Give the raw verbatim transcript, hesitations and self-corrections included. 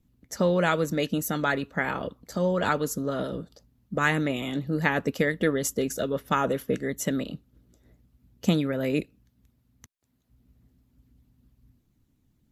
told I was making somebody proud, told I was loved by a man who had the characteristics of a father figure to me. Can you relate?